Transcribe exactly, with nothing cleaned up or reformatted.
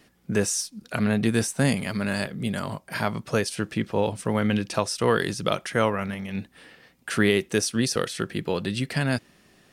this, I'm going to do this thing. I'm going to, you know, have a place for people, for women to tell stories about trail running and create this resource for people. Did you kind of